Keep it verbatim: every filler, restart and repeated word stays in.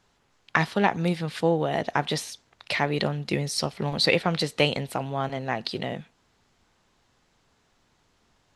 I feel like moving forward, I've just carried on doing soft launch. So if I'm just dating someone and like, you know,